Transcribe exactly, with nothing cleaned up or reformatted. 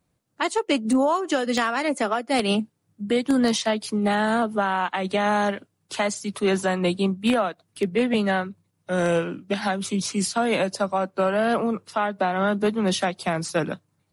بچه به دعا و جادو جمل اعتقاد دارین؟ بدون شک نه، و اگر کسی توی زندگیم بیاد که ببینم به همچین چیزهای اعتقاد داره، اون فرد برای من بدون شک کنسله.